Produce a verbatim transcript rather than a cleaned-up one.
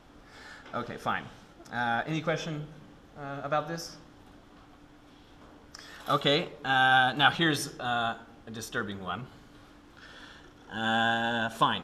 Okay, fine. Uh, any question uh, about this? Okay, uh, now here's uh, a disturbing one. Uh, fine.